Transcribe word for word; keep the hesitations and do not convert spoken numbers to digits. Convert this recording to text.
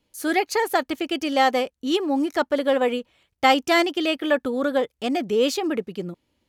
സുരക്ഷാ സർട്ടിഫിക്കറ്റ് ഇല്ലാതെ ഈ മുങ്ങിക്കപ്പലുകൾ വഴി ടൈറ്റാനിക്കിലേക്കുള്ള ടൂറുകൾ എന്നെ ദേഷ്യം പിടിപ്പിക്കുന്നു.